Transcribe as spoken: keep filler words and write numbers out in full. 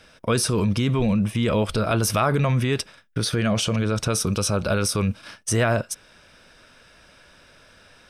äußere Umgebung und wie auch da alles wahrgenommen wird, wie du es vorhin auch schon gesagt hast, und das halt alles so ein sehr